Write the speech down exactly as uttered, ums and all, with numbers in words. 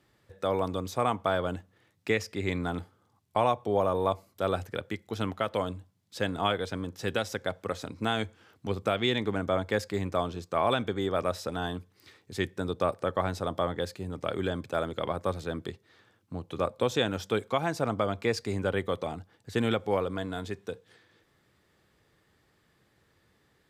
että ollaan tuon sadan päivän keskihinnan alapuolella. Tällä hetkellä pikkusen mä katoin sen aikaisemmin, että se ei tässä käppyrässä nyt näy, mutta tämä viidenkymmenen päivän keskihinta on siis tämä alempi viiva tässä näin. Ja sitten tota, tämä kahdensadan päivän keskihinta tai ylempi täällä, mikä on vähän tasaisempi. Mutta tota, tosiaan, jos toi kahdensadan päivän keskihinta rikotaan ja sen yläpuolelle mennään sitten